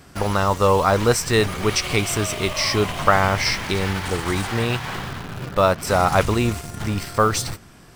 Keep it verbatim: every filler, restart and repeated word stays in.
Now, though, I listed which cases it should crash in the README, but uh, I believe the first